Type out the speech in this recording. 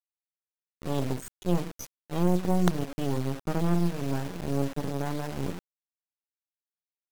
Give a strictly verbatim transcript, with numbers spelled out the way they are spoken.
El sketch es transmitido de forma normal en el programa de